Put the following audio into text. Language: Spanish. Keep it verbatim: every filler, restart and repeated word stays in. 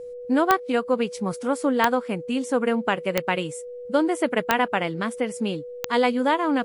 Novak Djokovic mostró su lado gentil sobre un parque de París, donde se prepara para el Masters mil, al ayudar a una